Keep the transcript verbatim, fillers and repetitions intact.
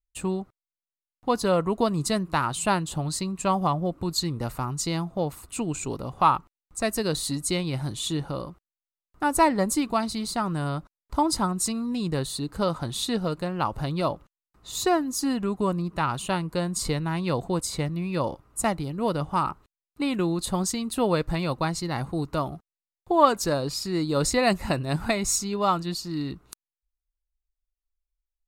出。或者如果你正打算重新装潢或布置你的房间或住所的话，在这个时间也很适合。那在人际关系上呢，通常经历的时刻很适合跟老朋友，甚至如果你打算跟前男友或前女友再联络的话，例如重新作为朋友关系来互动，或者是有些人可能会希望就是